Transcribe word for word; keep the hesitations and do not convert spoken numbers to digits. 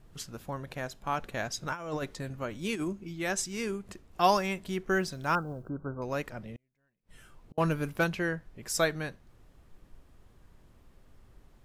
to the Formicast podcast, and I would like to invite you, yes you, to all ant keepers and non-ant keepers alike on a new journey. One of adventure, excitement,